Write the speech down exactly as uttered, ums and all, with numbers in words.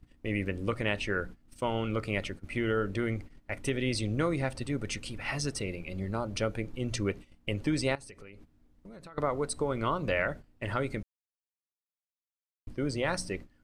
maybe even looking at your phone, looking at your computer, doing activities you know you have to do, but you keep hesitating and you're not jumping into it enthusiastically. We're going to talk about what's going on there and how you can be enthusiastic